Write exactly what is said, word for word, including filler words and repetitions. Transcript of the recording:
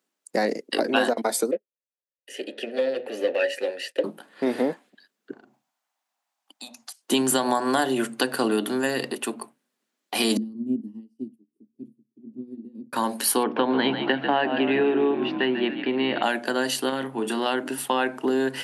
Yani ben, ne zaman başladın? Şey, iki bin on dokuzda başlamıştım. Hı hı. İlk gittiğim zamanlar yurtta kalıyordum ve çok heyecanlıydı. Kampüs ortamına ilk defa giriyorum. İşte yepyeni arkadaşlar, hocalar bir farklı.